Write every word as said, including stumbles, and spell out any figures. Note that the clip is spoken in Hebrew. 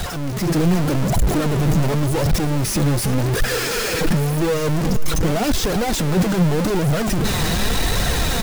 אמיתית, ראינו גם כולם באמת נורא מבועטים מסינוס, ועולה השאלה שבאמת גם מאוד רלוונטית,